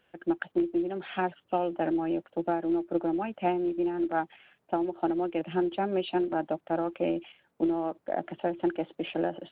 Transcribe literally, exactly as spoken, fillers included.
قسمت می‌بینم هر سال در ماه اکتبر اونا پروگرام‌های تعیین می‌بینن و تمام خانم‌ها گرد هم جمع میشن و دکترها که اونا کسایی هستن که